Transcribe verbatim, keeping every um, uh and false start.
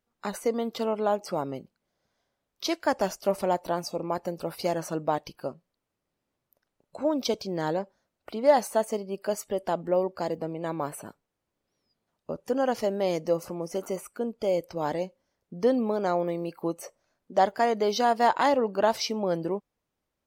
asemeni celorlalți oameni. Ce catastrofă l-a transformat într-o fiară sălbatică? Cu încetineală, privirea sa se ridică spre tabloul care domina masa. O tânără femeie de o frumusețe scânteietoare, dând mâna unui micuț, dar care deja avea aerul grav și mândru,